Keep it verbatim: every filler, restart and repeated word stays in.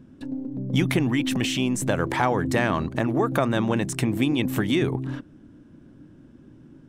You can reach machines that are powered down and work on them when it's convenient for you.